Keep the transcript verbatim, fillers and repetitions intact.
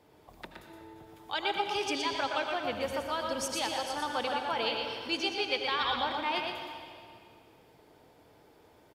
अन्यपक्षे जिला प्रकल्प निर्देशक दृष्टि आकर्षण करने पर बीजेपी नेता अमर नायक